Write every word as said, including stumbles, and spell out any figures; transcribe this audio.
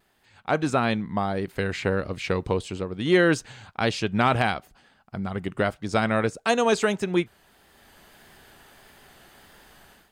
I've designed my fair share of show posters over the years. I should not have. I'm not a good graphic design artist. I know my strengths and weaknesses.